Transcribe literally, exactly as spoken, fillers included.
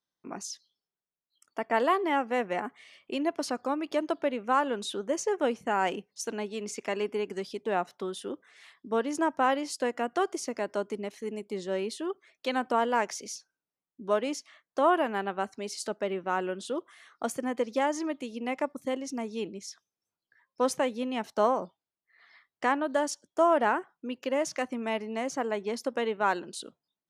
μας. Τα καλά νέα βέβαια είναι πως ακόμη και αν το περιβάλλον σου δεν σε βοηθάει στο να γίνεις η καλύτερη εκδοχή του εαυτού σου, μπορείς να πάρεις το εκατό τοις εκατό την ευθύνη της ζωής σου και να το αλλάξεις. Μπορείς τώρα να αναβαθμίσεις το περιβάλλον σου, ώστε να ταιριάζει με τη γυναίκα που θέλεις να γίνεις. Πώς θα γίνει αυτό? Κάνοντας τώρα μικρές καθημερινές αλλαγές στο περιβάλλον σου.